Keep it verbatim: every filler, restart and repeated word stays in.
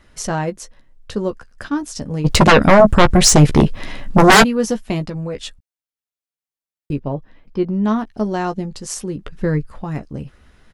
Besides, to look constantly to their own proper safety, Milady was a phantom which people did not allow them to sleep very quietly.